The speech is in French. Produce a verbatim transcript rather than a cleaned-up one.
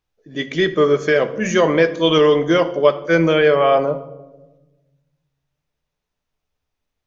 Les clés peuvent faire plusieurs mètres de longueur pour atteindre les vannes.